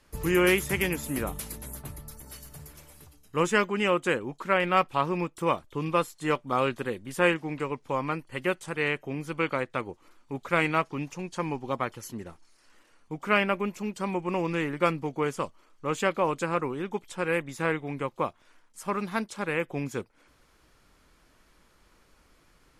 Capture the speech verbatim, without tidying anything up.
브이오에이 세계뉴스입니다. 러시아군이 어제 우크라이나 바흐무트와 돈바스 지역 마을들의 미사일 공격을 포함한 백여 차례의 공습을 가했다고 우크라이나 군 총참모부가 밝혔습니다. 우크라이나군 총참모부는 오늘 일간 보고에서 러시아가 어제 하루 일곱 차례의 미사일 공격과 서른한 차례의 공습,